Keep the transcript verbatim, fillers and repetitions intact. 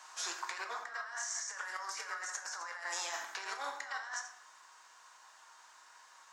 y que nunca más se renuncie a nuestra soberanía, que nunca más